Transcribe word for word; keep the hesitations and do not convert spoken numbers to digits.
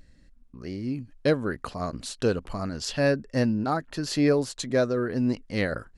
Every clown stood upon his head and knocked his heels together in the air.